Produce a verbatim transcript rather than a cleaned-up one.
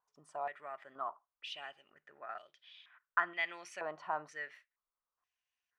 and so I'd rather not share them with the world. And then also in terms of